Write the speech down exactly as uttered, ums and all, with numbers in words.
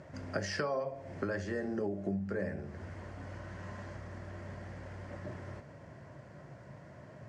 Això la gent no ho comprèn.